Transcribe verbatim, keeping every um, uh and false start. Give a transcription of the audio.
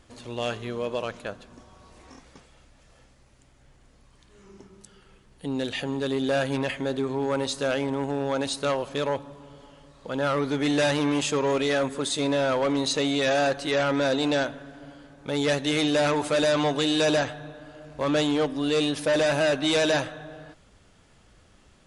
ورحمة الله وبركاته. إن الحمد لله نحمده ونستعينه ونستغفره ونعوذ بالله من شرور أنفسنا ومن سيئات أعمالنا، من يهده الله فلا مضل له ومن يضلل فلا هادي له،